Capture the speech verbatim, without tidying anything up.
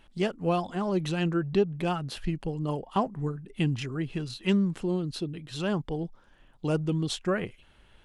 Yet while Alexander did God's people no outward injury, his influence and example led them astray.